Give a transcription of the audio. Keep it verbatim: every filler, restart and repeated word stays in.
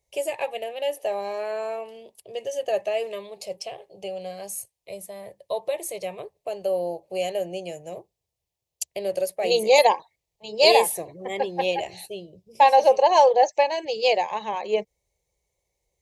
Que esa apenas me la estaba mm, viendo, se trata de una muchacha, de unas, esa, au pair se llama, cuando cuidan a los niños, ¿no? En otros países. Niñera, niñera. Eso, una niñera, sí. Para nosotras a duras penas, niñera. Ajá. Y